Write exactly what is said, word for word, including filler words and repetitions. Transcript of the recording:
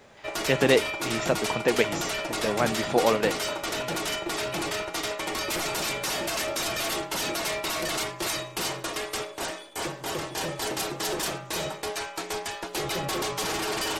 Then after that, he start to contact back his the one before all of that.